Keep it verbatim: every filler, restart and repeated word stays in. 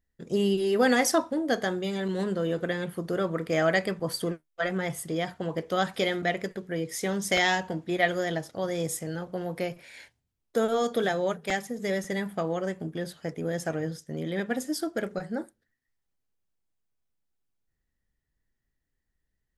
Y bueno, eso apunta también el mundo, yo creo, en el futuro, porque ahora que postulas varias maestrías, como que todas quieren ver que tu proyección sea cumplir algo de las O D S, ¿no? Como que todo tu labor que haces debe ser en favor de cumplir su objetivo de desarrollo sostenible. Y me parece súper, pues, ¿no?